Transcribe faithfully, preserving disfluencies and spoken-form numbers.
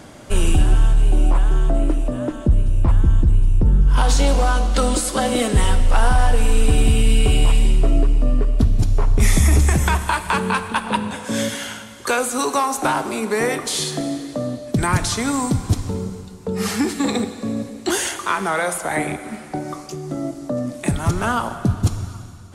How she walk through swaying that body. Cause who gon' stop me, bitch? Not you. I know that's right. And I'm out.